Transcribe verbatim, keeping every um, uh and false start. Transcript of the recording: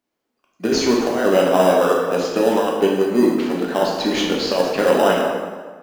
This requirement, however, has still not been removed from the Constitution of South Carolina.